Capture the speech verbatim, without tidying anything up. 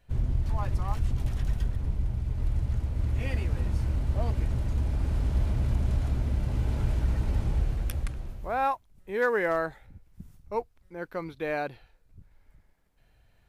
Lights off. Anyways, okay. Well, here we are. Oh, there comes Dad.